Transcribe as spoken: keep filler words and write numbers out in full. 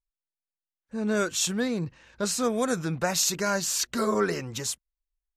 I know what you mean. I saw one of them bash the guy's skull in just